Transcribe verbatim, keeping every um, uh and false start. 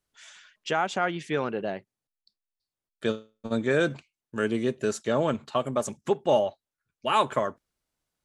Josh, how are you feeling today? Feeling good. Ready to get this going. Talking about some football. Wild card